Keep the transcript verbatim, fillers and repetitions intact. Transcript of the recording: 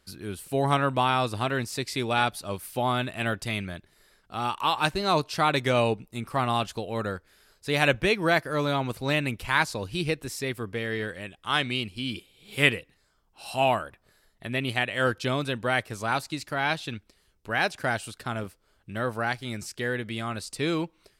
It was four hundred miles, one hundred sixty laps of fun entertainment. Uh, I think I'll try to go in chronological order. So you had a big wreck early on with Landon Cassill. He hit the safer barrier, and I mean, he hit it hard. And then you had Eric Jones and Brad Keselowski's crash, and Brad's crash was kind of nerve-wracking and scary, to be honest, too.